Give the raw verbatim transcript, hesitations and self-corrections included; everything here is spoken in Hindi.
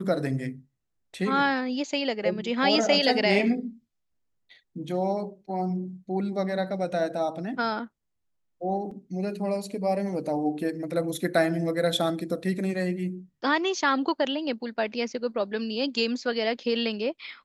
कर देंगे। ठीक है। हाँ ये सही लग रहा है मुझे, हाँ ये और सही अच्छा लग रहा है। गेम, जो पूल वगैरह का बताया था आपने, हाँ। वो मुझे थोड़ा उसके बारे में बताओ कि मतलब उसकी टाइमिंग वगैरह शाम की तो ठीक नहीं रहेगी। हाँ नहीं, शाम को कर लेंगे पूल पार्टी, ऐसे कोई प्रॉब्लम नहीं है, गेम्स वगैरह खेल लेंगे।